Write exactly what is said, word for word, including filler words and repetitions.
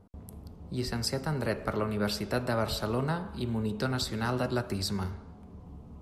Llicenciat en Dret per la Universitat de Barcelona i monitor nacional d'atletisme.